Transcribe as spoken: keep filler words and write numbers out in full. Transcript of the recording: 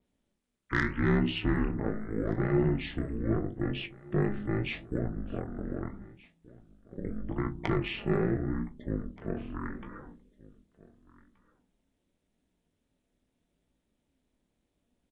Ella se enamora de su guardaespaldas Juan Manuel, hombre casado y con familia.